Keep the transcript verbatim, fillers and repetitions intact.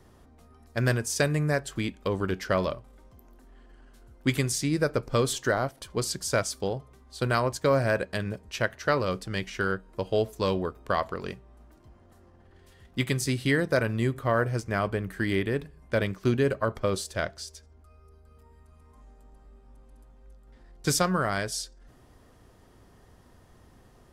and then it's sending that tweet over to Trello. We can see that the post draft was successful, so now let's go ahead and check Trello to make sure the whole flow worked properly. You can see here that a new card has now been created that included our post text. To summarize,